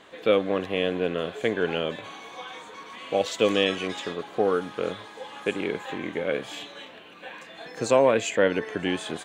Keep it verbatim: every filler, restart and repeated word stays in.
The one hand and a finger nub while still managing to record the video for you guys. Because all I strive to produce is